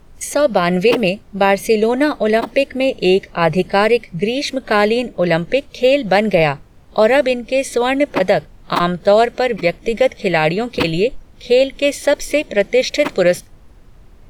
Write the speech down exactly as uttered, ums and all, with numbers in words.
सौ बानवे में बार्सिलोना ओलंपिक में एक आधिकारिक ग्रीष्मकालीन ओलंपिक खेल बन गया और अब इनके स्वर्ण पदक आमतौर पर व्यक्तिगत खिलाड़ियों के लिए खेल के सबसे प्रतिष्ठित पुरस्कार